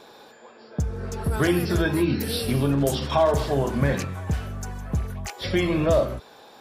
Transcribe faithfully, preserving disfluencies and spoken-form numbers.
Bring to the knees even the most powerful of men. Speeding up